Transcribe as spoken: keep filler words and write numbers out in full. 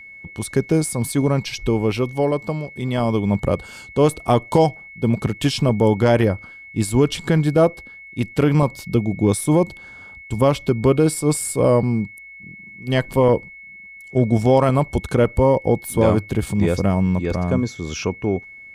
Пускайте, съм сигурен, че ще уважат волята му и няма да го направят. Тоест, ако Демократична България излъчи кандидат и тръгнат да го гласуват, това ще бъде с ам, някаква оговорена подкрепа от Слави да, Трифонов реално направена. И аз така мисля, защото